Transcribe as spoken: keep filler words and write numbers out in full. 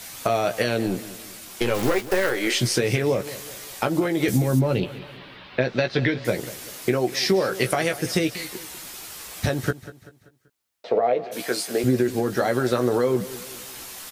Uh, and, you know, right there, you should say, hey, look, I'm going to get more money. That, that's a good thing. You know, sure, if I have to take ten rides because maybe there's more drivers on the road